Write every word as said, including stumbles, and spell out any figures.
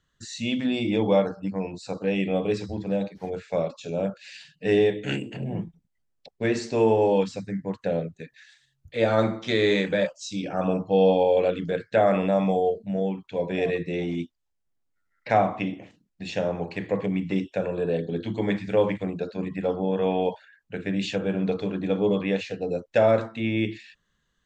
possibili, io guarda, ti dico, non saprei, non avrei saputo neanche come farcela. eh. E questo è stato importante. E anche, beh, sì, amo un po' la libertà, non amo molto avere dei capi, diciamo, che proprio mi dettano le regole. Tu come ti trovi con i datori di lavoro? Preferisci avere un datore di lavoro? Riesci ad adattarti?